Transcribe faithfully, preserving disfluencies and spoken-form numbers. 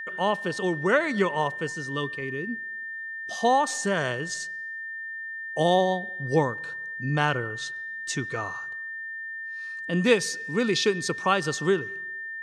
office or where your office is located, Paul says all work matters to God. And this really shouldn't surprise us, really.